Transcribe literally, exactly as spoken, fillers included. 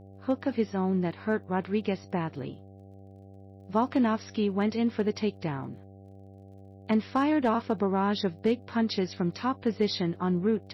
hook of his own that hurt Rodriguez badly. Volkanovski went in for the takedown and fired off a barrage of big punches from top position en route